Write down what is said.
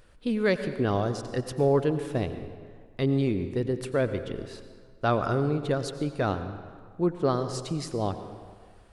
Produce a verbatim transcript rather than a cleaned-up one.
He recognized its mordant fang and knew that its ravages, though only just begun, would last his life.